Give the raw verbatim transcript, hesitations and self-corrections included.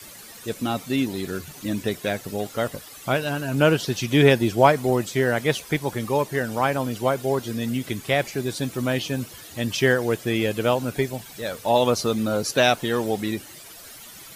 if not the leader, in take back of old carpet. All right, and I've noticed that you do have these whiteboards here. I guess people can go up here and write on these whiteboards, and then you can capture this information and share it with the uh, development people? Yeah, all of us on the staff here will be